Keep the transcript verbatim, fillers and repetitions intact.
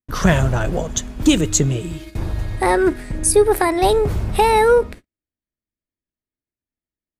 crown I want. Give it to me. Um, Super Funling, help!